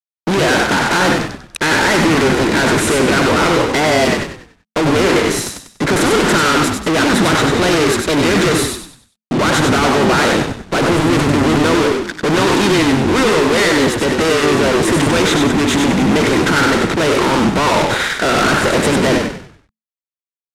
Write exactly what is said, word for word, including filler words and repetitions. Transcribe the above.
Yeah, I, I, I agree with everything Isaac said, but I will, I will add awareness. Because some of the times, and I'm just watching players, and they're just watching the ball go by them. Like, we with no, with no even real awareness that there is a situation with which you need to be making, trying to make a play on the ball. Uh, I, th- I think that